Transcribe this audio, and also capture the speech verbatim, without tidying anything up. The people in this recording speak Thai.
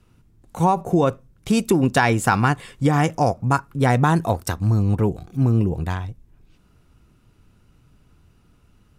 ครอบครัวที่จูงใจสามารถย้ายออกบย้ายบ้านออกจากเมืองหลวงเมืองหลวงได้